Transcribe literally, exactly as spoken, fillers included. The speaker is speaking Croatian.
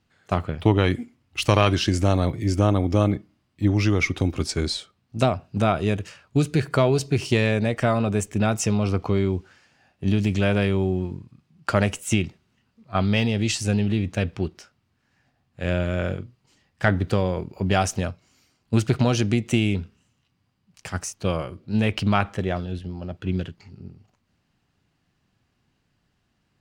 Tako je. Toga šta radiš iz dana, iz dana u dan i uživaš u tom procesu. Da, da, jer uspjeh kao uspjeh je neka ono destinacija možda koju ljudi gledaju kao neki cilj, a meni je više zanimljivi taj put. E, kak bi to objasnio? Uspjeh može biti, kak si to, neki materijalni, uzmimo na primjer